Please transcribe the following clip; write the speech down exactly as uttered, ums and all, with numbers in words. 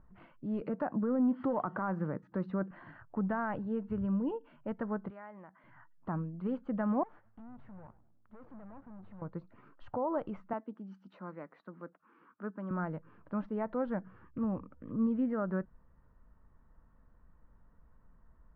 И это было не то, оказывается. То есть вот куда ездили мы, это вот реально там двести домов и ничего. двести домов и ничего. То есть школа из ста пятидесяти человек, чтобы вот вы понимали. Потому что я тоже, ну, не видела до этого.